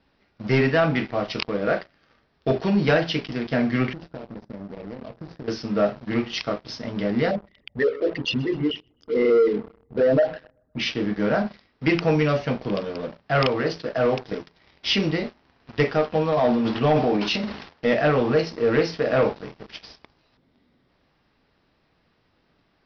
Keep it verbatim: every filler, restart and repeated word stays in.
deriden bir parça koyarak okun yay çekilirken gürültü çıkartmasını engelleyen, atış sırasında gürültü çıkartmasını engelleyen ve ok içinde bir e, dayanak işlevi gören bir kombinasyon kullanıyorlar. Arrow rest ve arrow plate. Şimdi Decathlon'dan aldığımız longbow için e, arrow rest, rest ve arrow plate yapacağız.